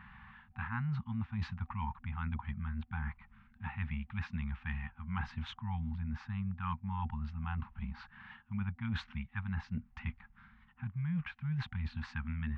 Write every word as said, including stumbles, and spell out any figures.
The hands on the face of the crock behind the great man's back, a heavy, glistening affair of massive scrolls in the same dark marble as the mantelpiece, and with a ghostly, evanescent tick, had moved through the space of seven minutes.